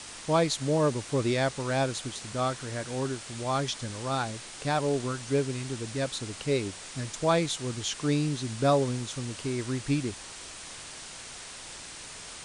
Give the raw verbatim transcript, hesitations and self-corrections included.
Twice more before the apparatus which the doctor had ordered from Washington arrived, cattle were driven into the depths of the cave, and twice were the screams and bellowings from the cave repeated.